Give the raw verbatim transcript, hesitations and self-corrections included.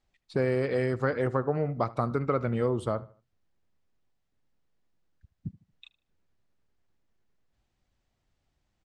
Se, eh, fue, eh, fue como bastante entretenido de usar.